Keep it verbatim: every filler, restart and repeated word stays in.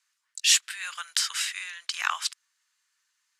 spüren, zu fühlen, die auf